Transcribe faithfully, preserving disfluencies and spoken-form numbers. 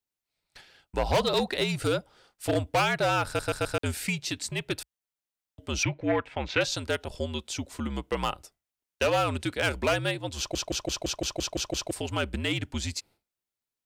We hadden ook even voor een paar dagen een featured snippet op een zoekwoord van zesendertighonderd zoekvolume per maand. Daar waren we natuurlijk erg blij mee, want we scoren volgens mij beneden positie